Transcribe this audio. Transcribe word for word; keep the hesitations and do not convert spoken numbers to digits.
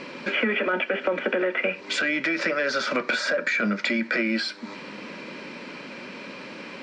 A huge amount of responsibility. So you do think there's a sort of perception of G Ps